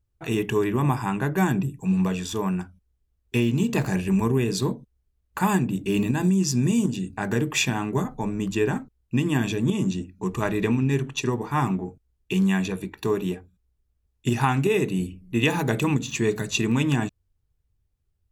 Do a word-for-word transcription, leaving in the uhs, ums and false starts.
eyetoreirwe amahanga agandi omu mbaju zoona. Eine itaka ririmu orwezo kandi eine n'amaizi mingi agarikushangwa omu migyera n'enyanja nyingi otwariremu n'erikukira obuhango enyanja Victoria. Ihanga eri riri ahagati omu kicweka kirimu enyanja